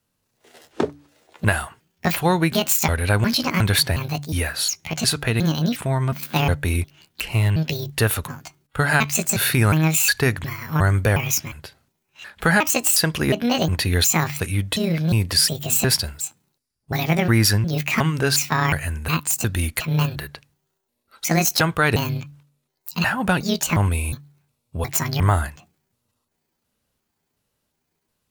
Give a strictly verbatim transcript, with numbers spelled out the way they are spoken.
Now, before we get started, I want you to understand that yes, participating in any form of therapy can be difficult. Perhaps it's a feeling of stigma or embarrassment. Perhaps it's simply admitting to yourself that you do need to seek assistance. Whatever the reason, you've come this far, and that's to be commended. So let's jump right in. And how about you tell me what's on your mind?